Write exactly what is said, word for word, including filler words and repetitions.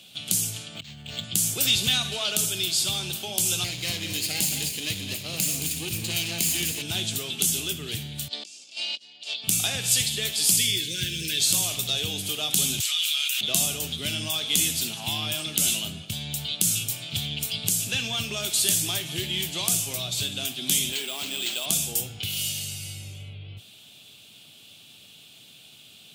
With his mouth wide open, he signed the form that I gave him as half a disconnected department, which wouldn't turn up due to the nature of the delivery. I had six decks of steers laying on their side, but they all stood up when the train loader died, all grinning like idiots and high on adrenaline. Then one bloke said, "Mate, who do you drive for?" I said, "Don't you mean who'd I nearly die for?"